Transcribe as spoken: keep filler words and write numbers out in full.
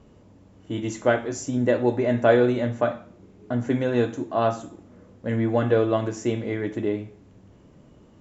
he described a scene that will be entirely unfamiliar to us when we wander along the same area today